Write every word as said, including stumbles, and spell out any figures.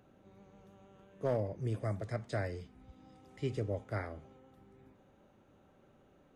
ก็มีความประทับใจที่จะบอกกล่าว